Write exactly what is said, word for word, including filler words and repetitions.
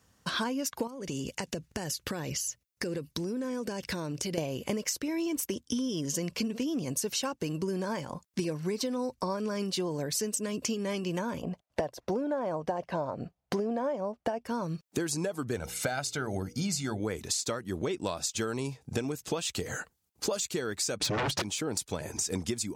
Highest quality at the best price. Go to Blue Nile dot com today and experience the ease and convenience of shopping Blue Nile, the original online jeweler since nineteen ninety-nine. That's Blue Nile dot com. Blue Nile dot com. There's never been a faster or easier way to start your weight loss journey than with PlushCare. PlushCare accepts most insurance plans and gives you